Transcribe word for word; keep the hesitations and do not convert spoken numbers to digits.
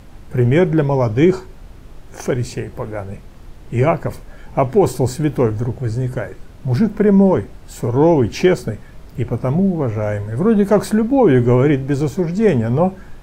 Пример для молодых, фарисей поганый. Иаков, апостол святой, вдруг возникает. Мужик прямой, суровый, честный и потому уважаемый. Вроде как с любовью говорит без осуждения, но